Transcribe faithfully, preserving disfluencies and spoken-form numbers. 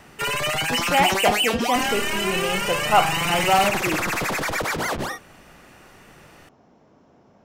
To stress that patient safety remains a top priority.